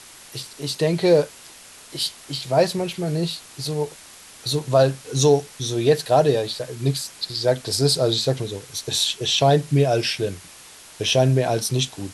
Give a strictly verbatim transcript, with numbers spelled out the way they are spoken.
Ich ich denke, ich ich weiß manchmal nicht so so weil so so jetzt grade ja, ich sage nix gesagt, das ist also, ich sage mal so, es es es scheint mir als schlimm. Es scheint mir als nicht gut.